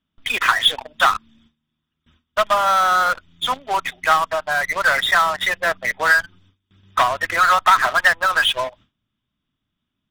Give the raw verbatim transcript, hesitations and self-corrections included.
地毯式轰炸。那么中国主张的呢，有点像现在美国人搞的，比如说打海湾战争的时候，